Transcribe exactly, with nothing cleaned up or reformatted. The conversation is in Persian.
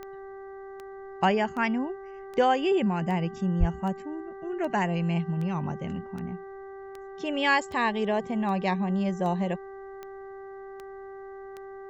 آیا خانوم، دایه مادر کیمیا خاتون، اون رو برای مهمونی آماده میکنه. کیمیا از تغییرات ناگهانی ظاهر